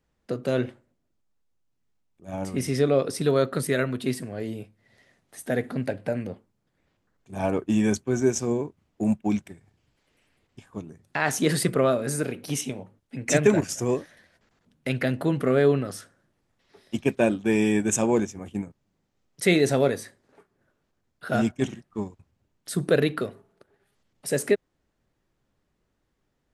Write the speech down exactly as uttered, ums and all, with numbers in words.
total. Sí, Claro, sí, sí lo, sí lo voy a considerar muchísimo ahí. Te estaré contactando. claro. Y después de eso, un pulque. Híjole. Ah, sí, eso sí he probado. Eso es riquísimo. Me ¿Sí te encanta. gustó? En Cancún probé unos. ¿Y qué tal? De, de sabores, imagino. Sí, de sabores. Oye, Ajá. qué rico. Súper rico. O sea, es que